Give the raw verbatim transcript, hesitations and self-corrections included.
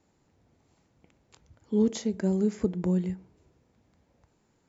лучшие голы в футболе